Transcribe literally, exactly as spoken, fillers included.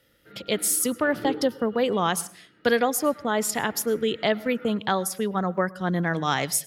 It's super effective for weight loss, but it also applies to absolutely everything else we want to work on in our lives.